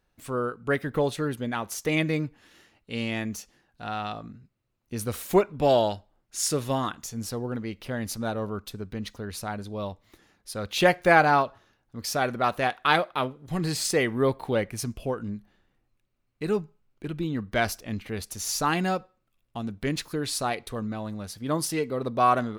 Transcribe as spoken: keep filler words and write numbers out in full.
for Breaker Culture has been outstanding and um, is the football savant. And so we're going to be carrying some of that over to the Bench Clear side as well. So check that out. I'm excited about that. I, I wanted to say real quick, it's important. It'll it'll be in your best interest to sign up on the Bench Clear site to our mailing list. If you don't see it, go to the bottom.